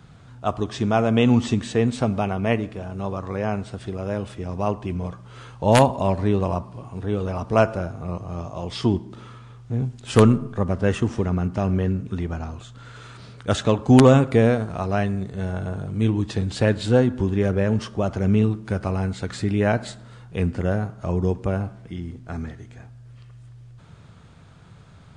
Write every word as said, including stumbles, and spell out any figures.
Aproximadament uns cinc-cents se'n van a Amèrica, a Nova Orleans, a Filadèlfia, a Baltimore, o al Riu de la, al Riu de la Plata, al sud. Eh? Són, repeteixo, fonamentalment liberals. Es calcula que a l'any eh, mil vuit-cents setze hi podria haver uns quatre mil catalans exiliats entre Europa i Amèrica.